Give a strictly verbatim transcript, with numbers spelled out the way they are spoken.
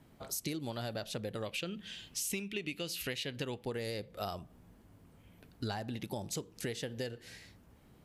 Still মনে হয় ব্যবসা বেটার অপশন, সিম্পলি বিকজ ফ্রেশারদের ওপরে লায়াবিলিটি কম। সো ফ্রেশারদের